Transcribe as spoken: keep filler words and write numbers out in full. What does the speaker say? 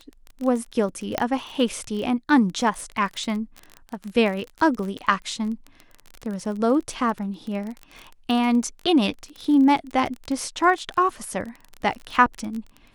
was guilty of a hasty and unjust action, a very ugly action. There was a low tavern here, and in it he met that discharged officer, that captain.